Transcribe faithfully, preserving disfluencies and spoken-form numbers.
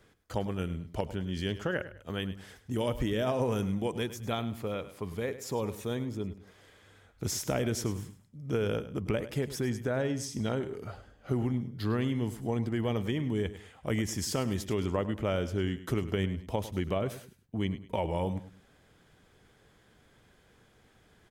common in popular New Zealand cricket. I mean, the I P L and what that's done for, for that side of things, and the status of the the Black Caps these days, you know, who wouldn't dream of wanting to be one of them? Where I guess there's so many stories of rugby players who could have been possibly both when, oh well,